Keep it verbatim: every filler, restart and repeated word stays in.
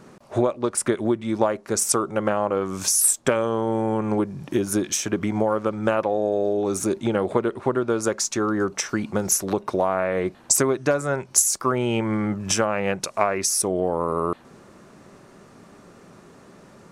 What looks good? Would you like a certain amount of stone? Would is it should it be more of a metal? Is it, you know, what are, what are those exterior treatments look like? So it doesn't scream giant eyesore.